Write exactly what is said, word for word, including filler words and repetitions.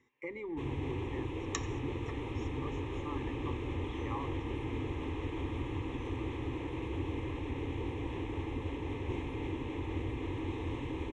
Anyone who attempts a sea test must sign a confidentiality agreement.